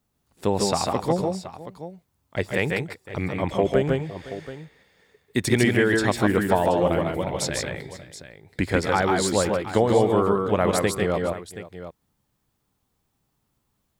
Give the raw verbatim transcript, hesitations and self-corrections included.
philosophical. philosophical. I think. I think. I'm, I'm, I'm hoping. I'm hoping. It's going to be very tough for you to follow what I'm, what I'm saying. saying. Because, because I was, I was like, like going over what I was thinking about.